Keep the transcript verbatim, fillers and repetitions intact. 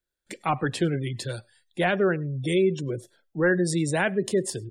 opportunity to gather and engage with rare disease advocates and